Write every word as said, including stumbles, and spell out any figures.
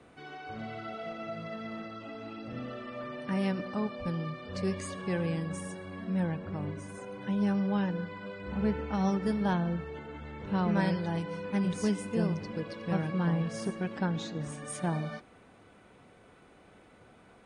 I am open to experience miracles. I am one with all the love, power, my life, and wisdom with of my superconscious self.